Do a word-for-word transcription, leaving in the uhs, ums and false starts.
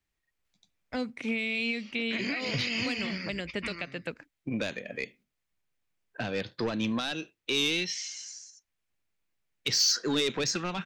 Ok, ok. Oh, bueno, bueno, te toca, te toca. Dale, dale. A ver, tu animal es... es eh, ¿puede ser una mascota?